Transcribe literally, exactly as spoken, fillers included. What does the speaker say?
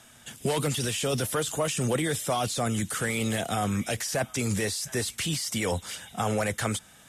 Welcome to the show. The first question, what are your thoughts on Ukraine um, accepting this this peace deal um, when it comes